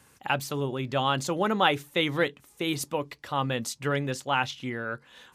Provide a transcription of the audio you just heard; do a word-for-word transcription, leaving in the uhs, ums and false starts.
Absolutely, Don. So one of my favorite Facebook comments during this last year